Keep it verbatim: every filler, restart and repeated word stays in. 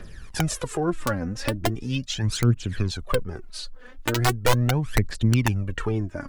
Since the four friends had been each in search of his equipments, there had been no fixed meeting between them.